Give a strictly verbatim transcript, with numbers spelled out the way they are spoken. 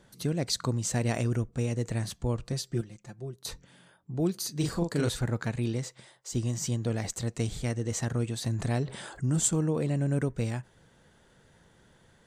La excomisaria europea de transportes Violeta Bulc. Bulc dijo que los ferrocarriles siguen siendo la estrategia de desarrollo central no solo en la Unión Europea,